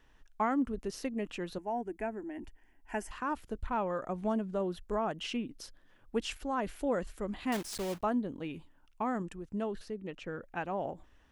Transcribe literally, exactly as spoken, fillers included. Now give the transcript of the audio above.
armed with the signatures of all the government, has half the power of one of those broad sheets, which fly forth from hence so abundantly, armed with no signature at all.